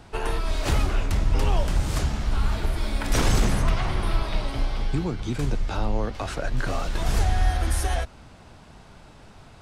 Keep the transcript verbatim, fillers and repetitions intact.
You were given the power of a god.